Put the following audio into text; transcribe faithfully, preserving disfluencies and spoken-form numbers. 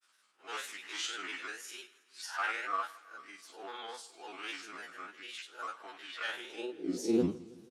Unification legacy is high enough that it's almost always remembered each other on the museum.